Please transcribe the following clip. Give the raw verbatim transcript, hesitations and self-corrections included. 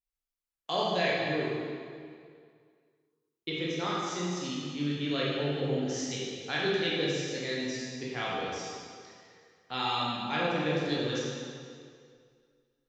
Of that group if it's not Cincy, it would be, like, Oklahoma State. I would take us against the Cowboys. Um, I don't think that's realistic.